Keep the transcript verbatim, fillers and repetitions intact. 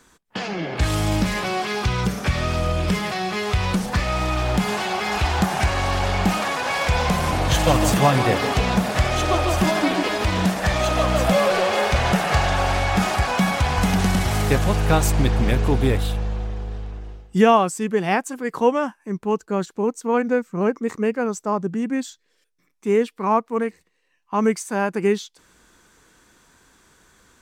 Sportsfreunde. Der Podcast mit Mirko Birch. Ja, Sibyl, herzlich willkommen im Podcast Sportsfreunde. Freut mich mega, dass du da dabei bist. Die erste Frage, die ich amigs äh, der Gäste